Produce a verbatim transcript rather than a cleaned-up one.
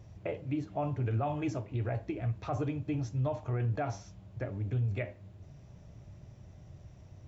add this on to the long list of erratic and puzzling things North Korea does that we don't get.